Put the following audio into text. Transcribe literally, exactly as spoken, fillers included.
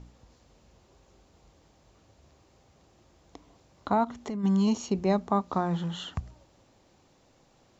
как ты мне себя покажешь